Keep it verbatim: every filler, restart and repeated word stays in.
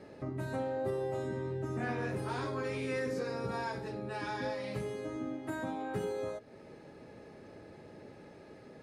Now that highway is alive tonight.